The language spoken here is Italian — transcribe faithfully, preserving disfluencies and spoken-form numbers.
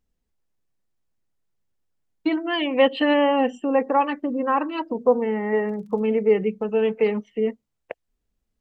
Film invece sulle cronache di Narnia, tu come, come li vedi? Cosa ne pensi?